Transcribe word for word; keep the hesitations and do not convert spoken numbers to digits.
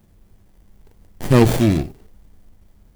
客户